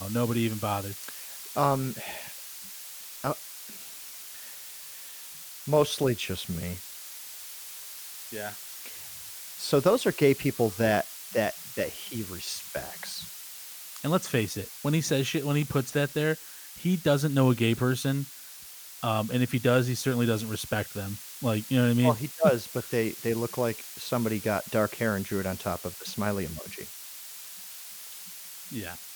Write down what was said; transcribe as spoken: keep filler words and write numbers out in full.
Oh, nobody even bothered. Um, uh, mostly just me. Yeah. So those are gay people that that that he respects. And let's face it, when he says shit, when he puts that there, he doesn't know a gay person. Um, and if he does, he certainly doesn't respect them. Like, you know what I mean? Well, he does, but they, they look like somebody got dark hair and drew it on top of the smiley emoji. Yeah.